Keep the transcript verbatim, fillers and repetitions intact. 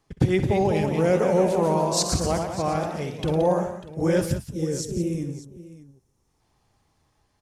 People in red overalls collect by a door with is being